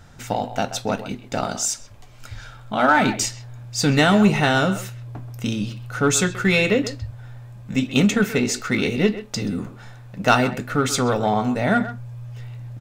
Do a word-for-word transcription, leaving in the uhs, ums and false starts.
Default, that's what it does. All right, so now we have the cursor created, the interface created to guide the cursor along there.